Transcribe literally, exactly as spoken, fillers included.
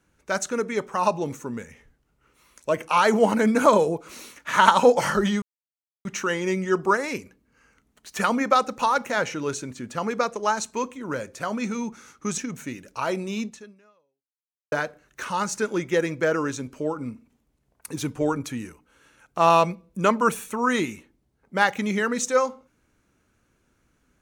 that's going to be a problem for me. Like, I want to know, how are you training your brain? Tell me about the podcast you're listening to. Tell me about the last book you read. Tell me who who's Tube Feed. I need to know that constantly getting better is important, is important to you. Um, number three, Matt, can you hear me still?